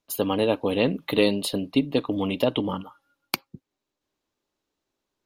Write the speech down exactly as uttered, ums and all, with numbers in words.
De manera coherent creen sentit de comunitat humana.